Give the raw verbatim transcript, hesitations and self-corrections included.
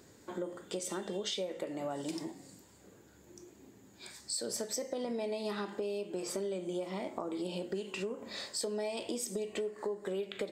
आप लोग के साथ वो शेयर करने वाली हूँ। सो so, सबसे पहले मैंने यहाँ पे बेसन ले लिया है और ये है बीट रूट। सो so, मैं इस बीट रूट को ग्रेट कर